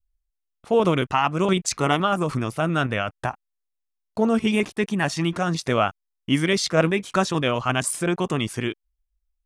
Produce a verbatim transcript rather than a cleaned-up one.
フォードル・パーブロイチ・カラマーゾフの三男であった。この悲劇的な死に関しては、いずれしかるべき箇所でお話しすることにする。